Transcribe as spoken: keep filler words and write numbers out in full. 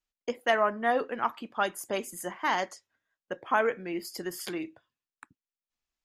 If there are no unoccupied spaces ahead, the pirate moves to the sloop.